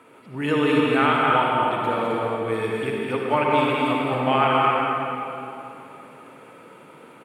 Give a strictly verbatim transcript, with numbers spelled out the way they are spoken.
really not wanting to go with, you want to be a more modern